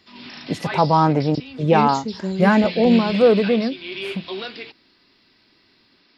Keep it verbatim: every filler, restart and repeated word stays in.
İşte tabağın dibindeki yağ. Gerçekten Yani onlar böyle benim